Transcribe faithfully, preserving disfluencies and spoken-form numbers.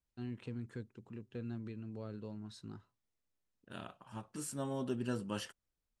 ülkemin köklü kulüplerinden birinin bu halde olmasına. Ya, haklısın ama o da biraz başka.